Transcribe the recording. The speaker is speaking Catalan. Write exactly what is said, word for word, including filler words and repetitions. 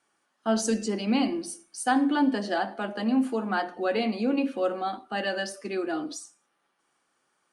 Els suggeriments s'han plantejat per tenir un format coherent i uniforme per a descriure'ls.